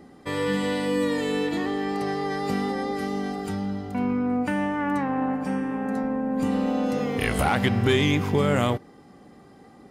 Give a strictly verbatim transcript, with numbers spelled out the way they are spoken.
If I could be where I